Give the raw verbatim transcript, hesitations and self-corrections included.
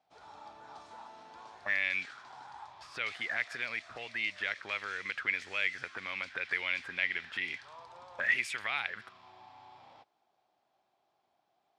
And so he accidentally pulled the eject lever in between his legs at the moment that they went into negative G. He survived.